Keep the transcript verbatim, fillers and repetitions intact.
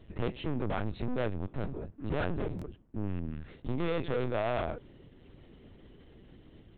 대칭도 많이 증가하지 못하는 거예요. 제한적인 거죠. 음, 이게 저희가